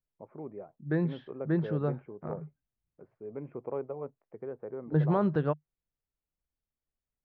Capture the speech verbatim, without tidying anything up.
المفروض يعني. في بنش ناس تقول لك بنش وده. بنش وتراي. اه. بس بنش وتراي دوت انت كده تقريبا مش بتلعب. منطق.